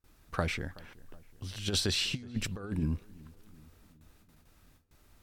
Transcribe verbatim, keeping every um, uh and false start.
pressure. It's just this huge burden.